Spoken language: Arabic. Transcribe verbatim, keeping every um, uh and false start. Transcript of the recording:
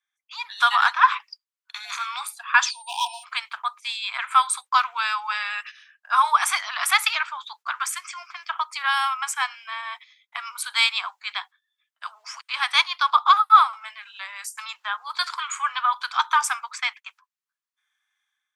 طبقة تحت وفي النص حشو بقى ممكن تحطي قرفة وسكر و... و... هو أس... الأساسي قرفة وسكر، بس انتي ممكن تحطي بقى مثلا سوداني أو كده، وفوقيها تاني طبقة من السميد ده، وتدخل الفرن بقى وتتقطع سمبوكسات كده.